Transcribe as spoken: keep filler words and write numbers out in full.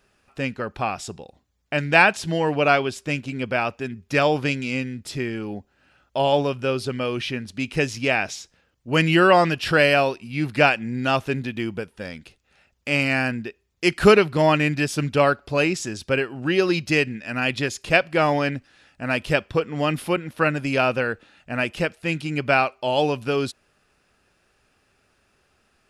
think are possible. And that's more what I was thinking about than delving into all of those emotions. Because yes, when you're on the trail, you've got nothing to do but think. And it could have gone into some dark places, but it really didn't. And I just kept going, and I kept putting one foot in front of the other, and I kept thinking about all of those